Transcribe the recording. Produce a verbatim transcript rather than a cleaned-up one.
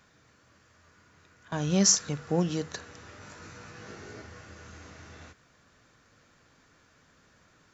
А если будет